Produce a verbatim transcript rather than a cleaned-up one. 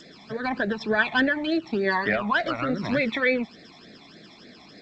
So we're going to put this right underneath here. Yep, what is right this Sweet Dream